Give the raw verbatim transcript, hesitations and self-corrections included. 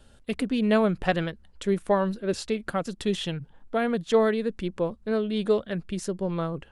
It could be no impediment to reforms of the state constitution by a majority of the people in a legal and peaceable mode.